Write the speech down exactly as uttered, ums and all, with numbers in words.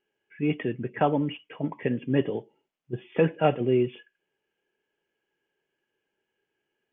created McCallum-Tompkins Medal with South Adelaide's